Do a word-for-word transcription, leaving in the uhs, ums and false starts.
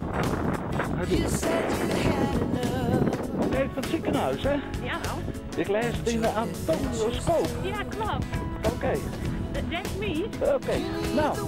Kom je van het ziekenhuis, hè? Ja, wel. Ik lees het in de atoonoscoop. Ja, klopt. Oké. Okay. That's me. Oké, okay. Nou.